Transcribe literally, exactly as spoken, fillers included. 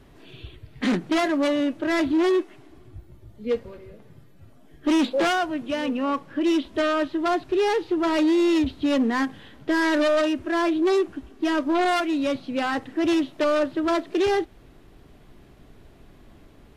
Первый праздник Христов денек, Христос воскрес воистина. Второй праздник Ягорье свят, Христос воскрес.